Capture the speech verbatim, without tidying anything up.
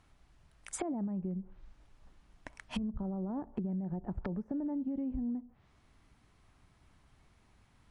Сәлам, Айгөл. Һин ҡалала йәмәғәт автобусы менән йөрөйһеңме?